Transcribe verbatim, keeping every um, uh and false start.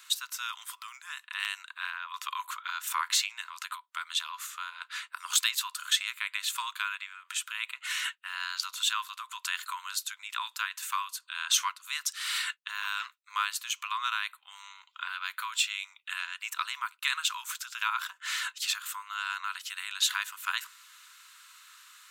is dat uh, onvoldoende. En uh, wat we ook uh, vaak zien, en wat ik ook bij mezelf uh, nog steeds wel terugzie, kijk, deze valkuilen die we bespreken, uh, is dat we zelf dat ook wel tegenkomen. Dat is natuurlijk niet altijd de fout uh, zwart of wit. Uh, maar het is dus belangrijk om uh, bij coaching uh, niet alleen maar kennis over te dragen. Dat je zegt van, uh, nou, dat je de hele schijf van vijf